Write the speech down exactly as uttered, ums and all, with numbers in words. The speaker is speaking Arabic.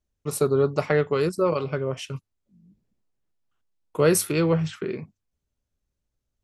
الصيدليات ده حاجة كويسة ولا حاجة وحشة؟ كويس في ايه وحش في ايه؟